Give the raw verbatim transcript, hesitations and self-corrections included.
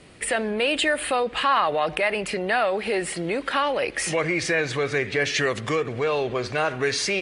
Some major faux pas while getting to know his new colleagues. What he says was a gesture of goodwill was not received.